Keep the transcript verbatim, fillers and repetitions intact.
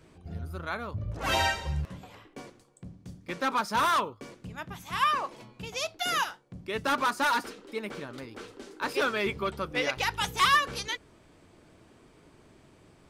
Eso es raro. ¿Qué te ha pasado? ¿Qué me ha pasado? ¿Qué es esto? ¿Qué te ha pasado? Tienes que ir al médico. ¿Has ido al médico estos días? ¿Pero qué ha pasado? ¿Qué no...